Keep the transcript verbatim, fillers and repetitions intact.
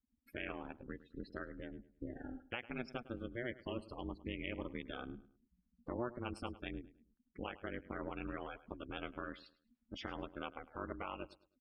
fail, I have to re restart again. Yeah. That kind of stuff is very close to almost being able to be done. They're working on something like Ready Player One in real life called the Metaverse. I was trying to look it up. I've heard about it.